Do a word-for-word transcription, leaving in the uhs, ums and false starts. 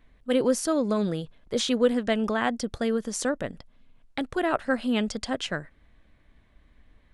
but it was so lonely that she would have been glad to play with a serpent, and put out her hand to touch her.